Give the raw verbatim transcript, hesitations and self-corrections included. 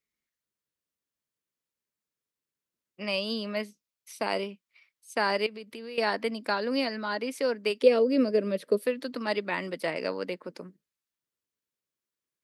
नहीं, मैं सारे सारे बीती हुई यादें निकालूंगी अलमारी से और देके आऊंगी मगरमच्छ को, फिर तो तुम्हारी बैंड बजाएगा वो, देखो तुम।